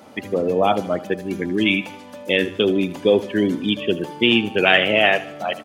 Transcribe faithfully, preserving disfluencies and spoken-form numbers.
because a lot of them I couldn't even read. And so we go through each of the scenes that I had. I